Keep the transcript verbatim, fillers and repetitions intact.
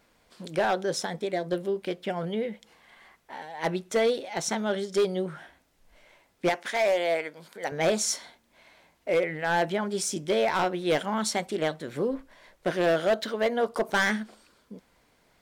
gare de Saint-Hilaire-de-Vaux qui étions venus euh, habiter à Saint-Maurice-des-Noux. Puis après la messe, euh, nous avions décidé à Aveyron, Saint-Hilaire-de-Vaux, pour retrouver nos copains.